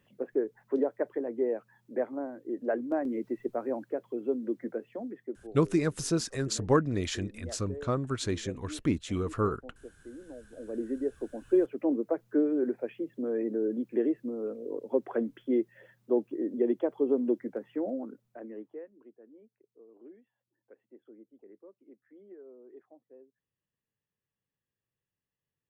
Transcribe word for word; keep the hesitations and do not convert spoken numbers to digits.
Parce qu'il faut dire qu'après la guerre, Berlin et l'Allemagne a été séparée en quatre zones d'occupation. Pour... Note the emphasis and subordination in some conversation or speech you have heard. On va les aider à se reconstruire, surtout on ne veut pas que le fascisme et le l'hitlérisme reprennent pied. Donc il y avait quatre zones d'occupation, américaine, britannique, russe, enfin, c'était soviétique à l'époque, et puis euh, et française.